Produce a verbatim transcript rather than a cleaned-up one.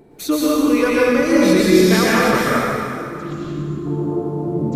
Absolutely amazing soundtrack.